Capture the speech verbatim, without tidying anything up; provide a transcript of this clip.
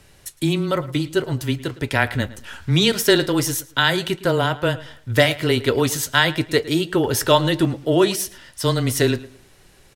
immer wieder und wieder begegnet. Wir sollen unser eigenes Leben weglegen, unser eigenes Ego. Es geht nicht um uns, sondern wir sollen